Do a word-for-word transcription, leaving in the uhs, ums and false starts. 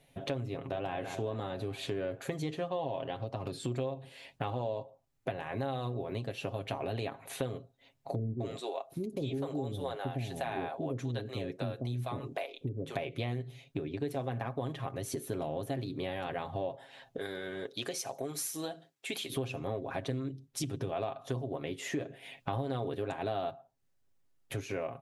正经的来说嘛，就是春节之后，然后到了苏州，然后本来呢，我那个时候找了两份工工作，第一份工作呢是在我住的那个地方北，就北边有一个叫万达广场的写字楼，在里面啊，然后嗯，一个小公司，具体做什么我还真记不得了，最后我没去，然后呢，我就来了。就是